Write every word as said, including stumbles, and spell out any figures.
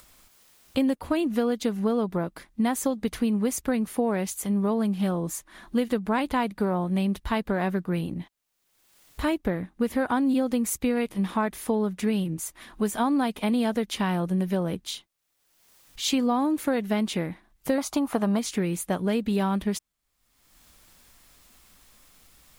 In the quaint village of Willowbrook, nestled between whispering forests and rolling hills, lived a bright-eyed girl named Piper Evergreen. Piper, with her unyielding spirit and heart full of dreams, was unlike any other child in the village. She longed for adventure, thirsting for the mysteries that lay beyond her.